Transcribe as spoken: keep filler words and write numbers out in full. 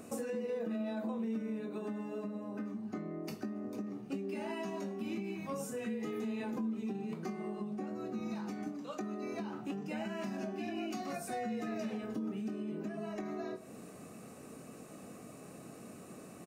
Você venha comigo e quero que você venha comigo todo dia, todo dia. E quero que você venha comigo.